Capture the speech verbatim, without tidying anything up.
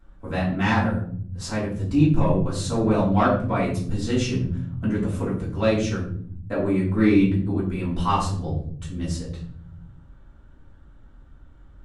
For that matter, the site of the depot was so well marked by its position under the foot of the glacier that we agreed it would be impossible to miss it.